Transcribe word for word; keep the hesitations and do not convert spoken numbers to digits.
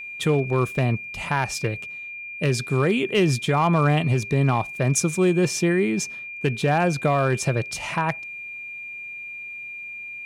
were fantastic. As great as Ja Morant has been offensively this series, the Jazz guards have attacked